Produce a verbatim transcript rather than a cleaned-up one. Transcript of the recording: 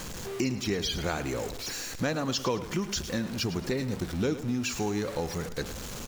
in Jazz Radio. Mijn naam is Code Kloet en zo meteen heb ik leuk nieuws voor je over het